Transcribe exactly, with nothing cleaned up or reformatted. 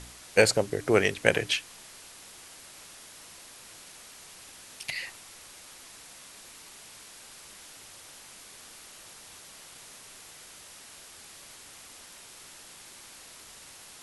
as compared to arranged marriage.